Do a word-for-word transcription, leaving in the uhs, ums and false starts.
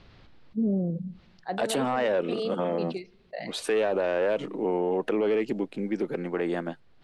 हम्म। अच्छा अदरवाइज हाँ वो यार, प्लेन हाँ, नीचे से होता है। उससे याद आया यार, वो होटल वगैरह की बुकिंग भी तो करनी पड़ेगी हमें।